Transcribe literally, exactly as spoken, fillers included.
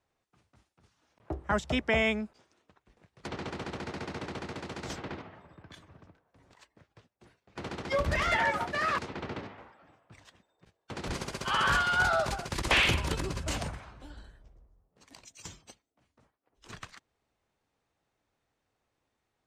Housekeeping. You better stop! Oh!